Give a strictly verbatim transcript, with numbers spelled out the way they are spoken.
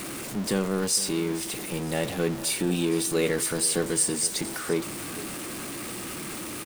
Dover received a knighthood two years later for services to Crete.